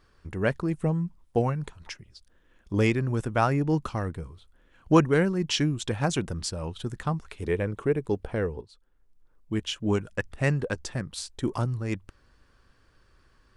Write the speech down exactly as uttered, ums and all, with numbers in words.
directly from foreign countries, laden with valuable cargoes, would rarely choose to hazard themselves to the complicated and critical perils which would attend attempts to unlade